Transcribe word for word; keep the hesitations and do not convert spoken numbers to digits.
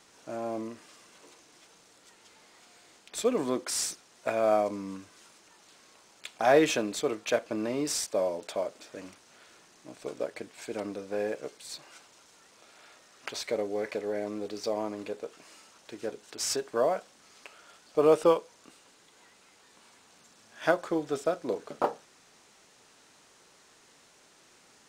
Um, sort of looks um, Asian, sort of Japanese style type thing. I thought that could fit under there. Oops. Just got to work it around the design and get it to get it to sit right. But I thought, how cool does that look?